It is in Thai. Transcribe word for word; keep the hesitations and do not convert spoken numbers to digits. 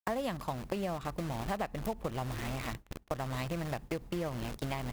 อะไรอย่างของเปรี้ยวค่ะคุณหมอถ้าแบบเป็นพวกผลไม้อะค่ะผลไม้ที่มันแบบเปรี้ยวๆอย่างเงี้ยกินได้ไหม